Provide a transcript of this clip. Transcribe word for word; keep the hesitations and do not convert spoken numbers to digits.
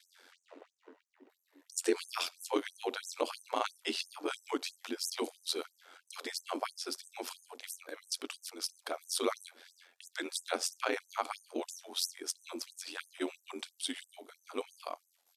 Das Thema der achten Folge lautet noch einmal: Ich habe multiple Sklerose. Doch diesmal weiß es die junge Frau, die von M S betroffen ist, gar nicht so lange. Ich bin zu Gast bei Mara Rotfuß, die ist neunundzwanzig Jahre jung und Psychologe. Hallo Mara.